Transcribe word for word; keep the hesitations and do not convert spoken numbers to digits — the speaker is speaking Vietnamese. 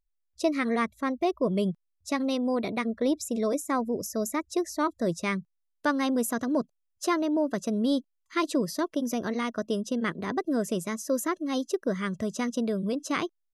Trên hàng loạt fanpage của mình, trang Nemo đã đăng clip xin lỗi sau vụ xô xát trước shop thời trang. Vào ngày mười sáu tháng một, trang Nemo và Trần My, hai chủ shop kinh doanh online có tiếng trên mạng đã bất ngờ xảy ra xô xát ngay trước cửa hàng thời trang trên đường Nguyễn Trãi.